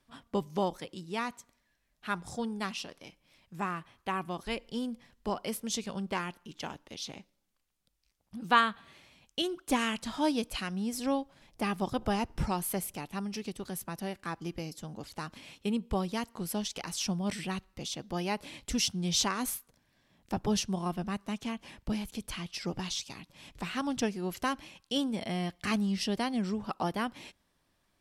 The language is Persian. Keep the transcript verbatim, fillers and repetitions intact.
با واقعیت همخون نشده و در واقع این باعث میشه که اون درد ایجاد بشه. و این دردهای تمیز رو در واقع باید پروسس کرد، همونجور که تو قسمت‌های قبلی بهتون گفتم. یعنی باید گذاشت که از شما رد بشه، باید توش نشست و باش مقاومت نکرد، باید که تجربهش کرد. و همونجور که گفتم این غنی شدن روح آدم